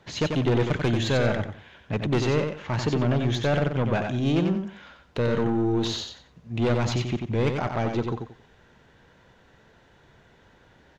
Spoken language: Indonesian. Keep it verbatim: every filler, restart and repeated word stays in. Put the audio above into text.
siap di deliver ke user. Nah itu biasanya fase dimana user nyobain, terus dia ngasih feedback apa aja ke